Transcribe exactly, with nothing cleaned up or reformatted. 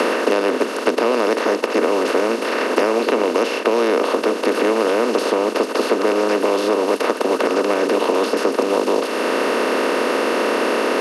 يعني بتهون عليك حاجات كتير اوي فاهم. يعني ممكن مبقاش طايق خطيبتي في يوم من الايام، بس لما تتصل بيا انا بهزر وبضحك وبكلمها عادي وخلاص نسيت الموضوع.